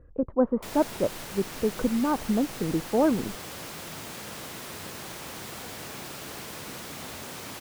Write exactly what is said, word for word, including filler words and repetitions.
It was a subject which they could not mention before me.